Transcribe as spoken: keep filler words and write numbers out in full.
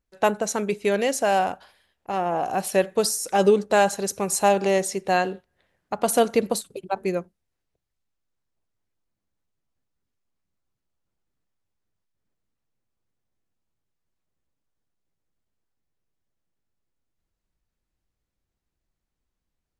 tantas ambiciones a, a, a ser pues adultas, responsables y tal. Ha pasado el tiempo súper rápido.